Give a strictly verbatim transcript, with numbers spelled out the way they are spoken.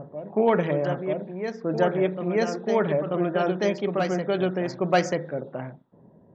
Code है यहाँ पर, तो जब ये पी एस कोड है तो हम जानते हैं कि परपेंडिकुलर जो होता है इसको बाइसेक्ट करता है।